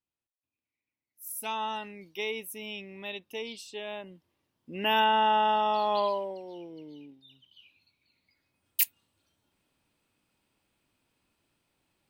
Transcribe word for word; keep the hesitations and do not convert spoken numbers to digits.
Sun gazing meditation now.